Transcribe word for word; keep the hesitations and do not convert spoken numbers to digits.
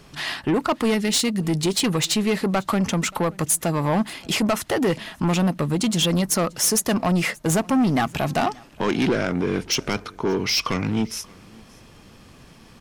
Luka pojawia się, gdy dzieci właściwie chyba kończą szkołę podstawową i chyba wtedy możemy powiedzieć, że nieco system o nich zapomina, prawda? O ile w przypadku szkolnictwa